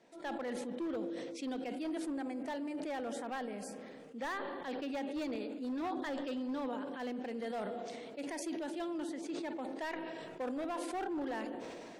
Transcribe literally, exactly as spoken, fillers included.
por el futuro, sino que atiende fundamentalmente a los avales. Da al que ya tiene y no al que innova, al emprendedor. Esta situación nos exige apostar por nuevas fórmulas